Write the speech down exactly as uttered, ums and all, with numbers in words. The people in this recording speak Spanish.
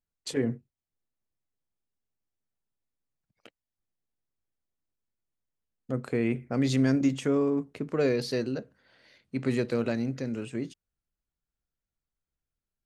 Sí, ok. A mí sí me han dicho que pruebe Zelda y pues yo tengo la Nintendo Switch.